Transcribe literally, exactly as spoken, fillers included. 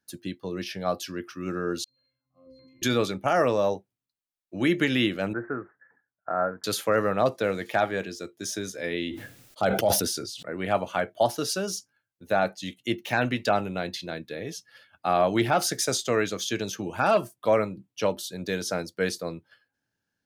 to people, reaching out to recruiters. Do those in parallel. We believe, and this is uh, just for everyone out there, the caveat is that this is a hypothesis, right? We have a hypothesis that you, it can be done in ninety-nine days. Uh, we have success stories of students who have gotten jobs in data science based on